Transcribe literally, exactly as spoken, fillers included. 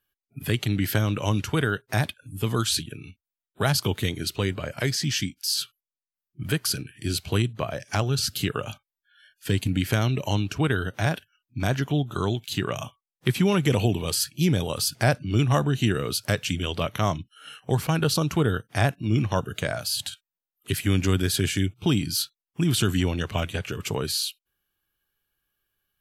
They can be found on Twitter at The Versian. Rascal King is played by Icy Sheets. Vixen is played by Alice Kira. They can be found on Twitter at Magical Girl Kira. If you want to get a hold of us, email us at moonharborheroes at gmail dot com or find us on Twitter at moonharborcast. If you enjoyed this issue, please leave us a review on your podcatcher of choice.